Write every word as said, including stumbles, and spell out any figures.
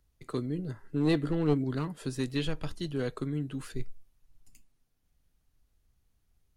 Des communes, Néblon-le-Moulin faisait déjà partie de la commune d'Ouffet.